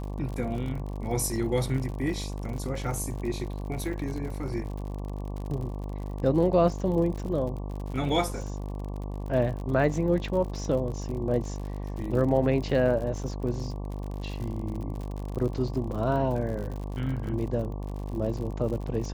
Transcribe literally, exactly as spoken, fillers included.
Então, nossa, eu gosto muito de peixe, então se eu achasse esse peixe aqui, com certeza eu ia fazer. Eu não gosto muito, não. Não gosta? É, mais em última opção, assim, mas Sim. normalmente é essas coisas de frutos do mar, uhum. comida mais voltada pra isso,